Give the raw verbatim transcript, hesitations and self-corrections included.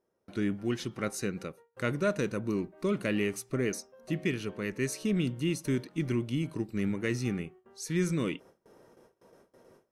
то и больше процентов. Когда-то это был только Алиэкспресс, теперь же по этой схеме действуют и другие крупные магазины. Связной.